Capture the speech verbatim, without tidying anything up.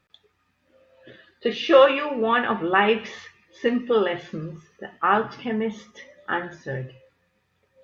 To show you one of life's simple lessons, the alchemist answered.